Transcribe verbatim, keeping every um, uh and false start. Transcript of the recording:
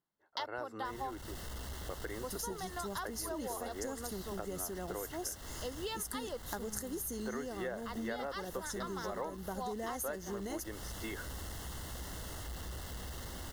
разные люди. По принципу, один человек, одна строчка. À votre avis, c'est lié à un engouement pour la personne de Jordan Bardella, sa jeunesse?